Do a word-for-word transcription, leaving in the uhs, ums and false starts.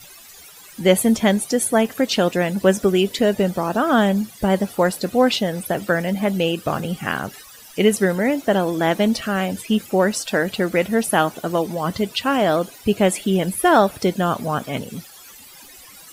This intense dislike for children was believed to have been brought on by the forced abortions that Vernon had made Bonnie have. It is rumored that eleven times he forced her to rid herself of a wanted child because he himself did not want any.